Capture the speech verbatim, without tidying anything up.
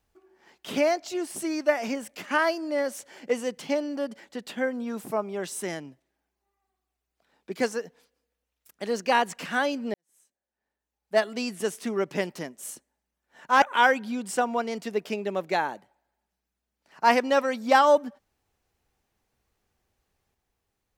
Can't you see that his kindness is intended to turn you from your sin? Because it, it is God's kindness that leads us to repentance. I argued someone into the kingdom of God. I have never yelled